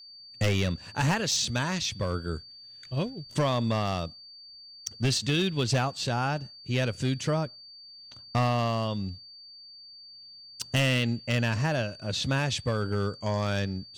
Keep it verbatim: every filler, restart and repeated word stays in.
a m. I had a smash burger. Oh, from uh, this dude was outside. He had a food truck, um, and and I had a, a smash burger on